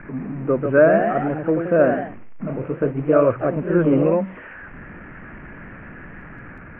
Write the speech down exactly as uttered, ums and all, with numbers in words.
dobře a dneska už se, nebo co se dělalo špatně, co se změnilo.